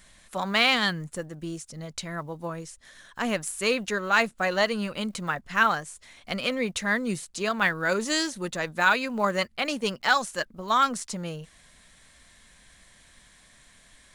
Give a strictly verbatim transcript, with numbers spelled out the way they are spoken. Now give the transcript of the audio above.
"Faithful man," said the beast in a terrible voice, "I have saved your life by letting you into my palace, and in return you steal my roses, which I value more than anything else that belongs to me."